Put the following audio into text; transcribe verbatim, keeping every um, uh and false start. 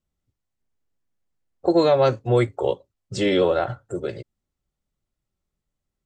ここがま、もう一個重要な部分に。